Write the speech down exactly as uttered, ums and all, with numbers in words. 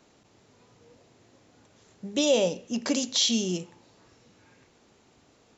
бей и кричи